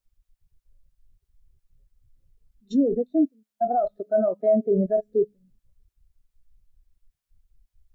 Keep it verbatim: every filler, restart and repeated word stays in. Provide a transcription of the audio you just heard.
Джой, зачем ты мне соврал, что канал тэ эн тэ недоступен?